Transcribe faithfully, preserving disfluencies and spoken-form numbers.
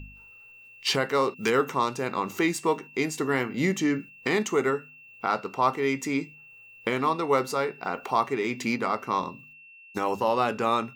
Check out their content on Facebook, Instagram, YouTube, and Twitter at the Pocket AT, and on their website at pocket A T dot com. Now with all that done,